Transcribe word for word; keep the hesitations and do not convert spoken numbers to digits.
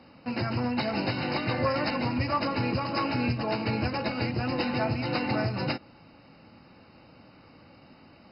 Conmigo, conmigo, conmigo, mi